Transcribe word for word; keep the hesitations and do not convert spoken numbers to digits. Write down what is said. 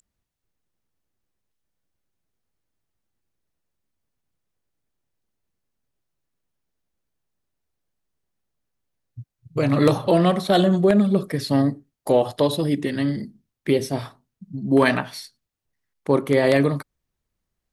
Bueno, los Honor salen buenos los que son costosos y tienen piezas buenas, porque hay algunos